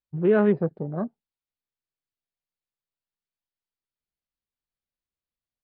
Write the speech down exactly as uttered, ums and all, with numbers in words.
Vías dices tú, ¿no?